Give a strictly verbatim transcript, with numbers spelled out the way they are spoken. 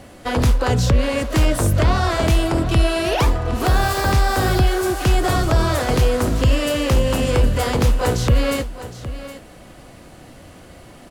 Поджиты старенькие валенки да валенки, да не поджит.